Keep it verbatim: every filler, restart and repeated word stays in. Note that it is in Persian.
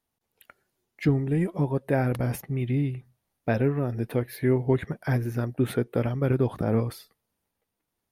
جملهی آقا دربست میری برای راننده تاکسی و حکم عزیزم دوستت دارم برای دختراست.